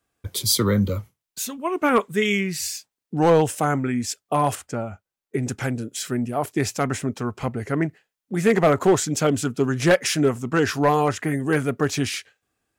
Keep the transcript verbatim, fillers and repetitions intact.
to surrender. So what about these royal families after independence for India, after the establishment of the Republic? I mean, we think about, of course, in terms of the rejection of the British Raj, getting rid of the British